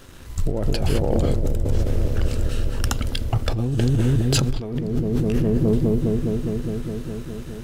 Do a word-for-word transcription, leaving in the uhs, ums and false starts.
Waterfall. Upload. It's uploading.